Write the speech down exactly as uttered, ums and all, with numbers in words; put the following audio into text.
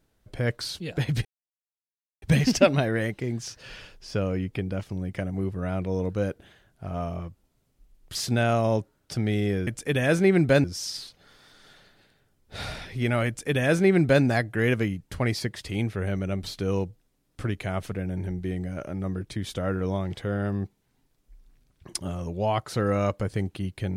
picks yeah. based on my rankings. So you can definitely kind of move around a little bit. Uh, Snell, to me, it's, it hasn't even been, you know, it's, it hasn't even been that great of a twenty sixteen for him, and I'm still pretty confident in him being a, a number two starter long term. Uh, the walks are up. I think he can